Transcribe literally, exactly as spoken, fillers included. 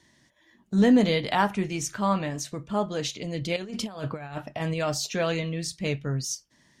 Limited after these comments were published in the Daily Telegraph and the Australian newspapers.